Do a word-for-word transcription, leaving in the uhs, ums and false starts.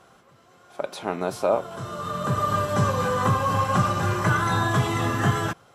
If I turn this up.